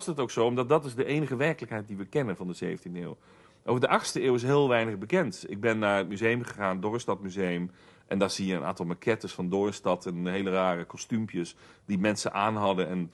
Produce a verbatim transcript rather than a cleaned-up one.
het ook zo, omdat dat is de enige werkelijkheid die we kennen van de zeventiende eeuw. Over de achtste eeuw is heel weinig bekend. Ik ben naar het museum gegaan, het Dorestad Museum. En daar zie je een aantal maquettes van Dorestad en hele rare kostuumpjes die mensen aan hadden. En